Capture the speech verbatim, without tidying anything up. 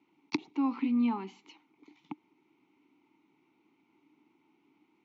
Что охренелость?